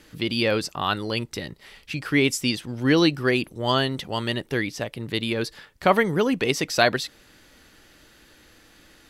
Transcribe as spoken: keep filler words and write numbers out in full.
videos on LinkedIn. She creates these really great one to one minute thirty second videos covering really basic cybersecurity.